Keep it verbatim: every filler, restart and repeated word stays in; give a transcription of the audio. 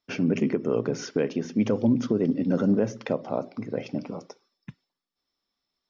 Mittelgebirges, welches wiederum zu den Inneren Westkarpaten gerechnet wird.